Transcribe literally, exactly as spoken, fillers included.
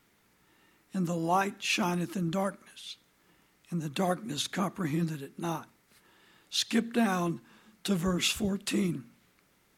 And the light shineth in darkness, and the darkness comprehended it not. Skip down to verse fourteen.